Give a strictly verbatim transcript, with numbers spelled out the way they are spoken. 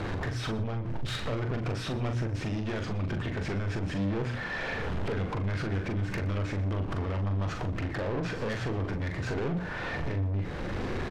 que suman, haz de cuenta, sumas sencillas o multiplicaciones sencillas, pero con eso ya tienes que andar haciendo programas más complicados. Eso lo tenía que hacer él. En mi